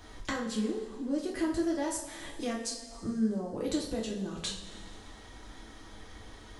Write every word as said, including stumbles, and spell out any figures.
And you? Will you come to the desk? Yet, no, it is better not.